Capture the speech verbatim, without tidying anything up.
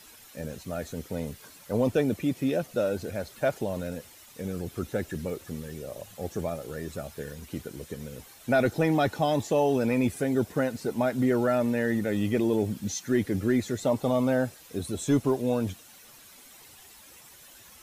and it's nice and clean. And one thing the P T F does, it has Teflon in it, and it'll protect your boat from the uh, ultraviolet rays out there and keep it looking new. Now, to clean my console and any fingerprints that might be around there, you know, you get a little streak of grease or something on there, is the Super Orange